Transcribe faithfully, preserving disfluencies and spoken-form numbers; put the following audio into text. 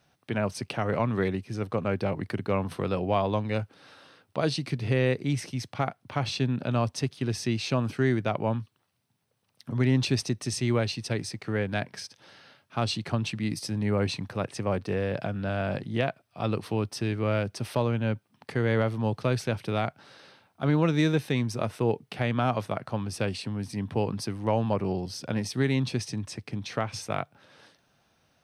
been able to carry it on, really, because I've got no doubt we could have gone on for a little while longer. But as you could hear, Easkey's pa- passion and articulacy shone through with that one. I'm really interested to see where she takes her career next, how she contributes to the New Ocean Collective idea. And uh, yeah, I look forward to uh, to following her career ever more closely after that. I mean, one of the other themes that I thought came out of that conversation was the importance of role models. And it's really interesting to contrast that.